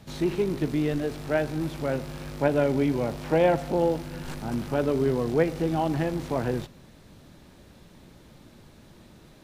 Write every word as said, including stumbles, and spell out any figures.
seeking to be in his presence, whether we were prayerful and whether we were waiting on him for his